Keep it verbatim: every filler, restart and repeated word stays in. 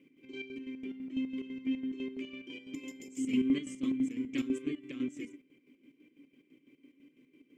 Sing the songs and dance the dances.